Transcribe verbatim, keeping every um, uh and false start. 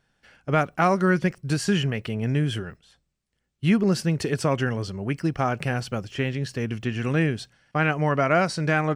about algorithmic decision-making in newsrooms. You've been listening to It's All Journalism, a weekly podcast about the changing state of digital news. Find out more about us and download